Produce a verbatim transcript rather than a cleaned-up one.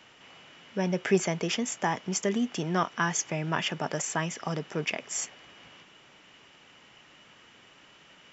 when the presentation started Mister Lee did not ask very much about the science or the projects